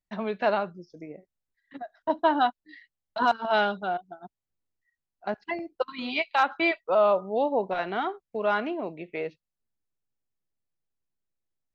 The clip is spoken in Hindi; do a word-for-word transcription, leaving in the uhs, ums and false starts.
अमृता राव दूसरी है। हाँ हाँ हाँ हाँ हाँ। अच्छा, ये तो ये काफी अ, वो होगा ना, पुरानी होगी फिर।